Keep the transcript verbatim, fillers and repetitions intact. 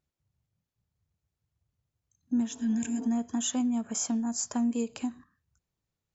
международные отношения в восемнадцатом веке